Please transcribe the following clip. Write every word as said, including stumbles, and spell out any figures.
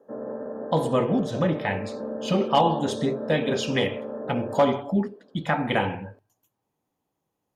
Els barbuts americans són aus d'aspecte grassonet, amb coll curt i cap gran.